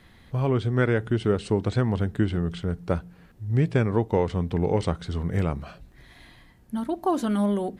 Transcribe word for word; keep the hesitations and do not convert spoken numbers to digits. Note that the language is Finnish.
Mä haluaisin, Merja, kysyä sulta semmoisen kysymyksen, että miten rukous on tullut osaksi sun elämää? No rukous on ollut